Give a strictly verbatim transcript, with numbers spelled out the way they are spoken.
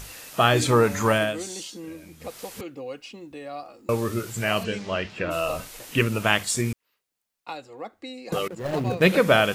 buys her a dress. Over who's now been like uh, given the vaccine. Also Rugby. So, yeah, you think about it.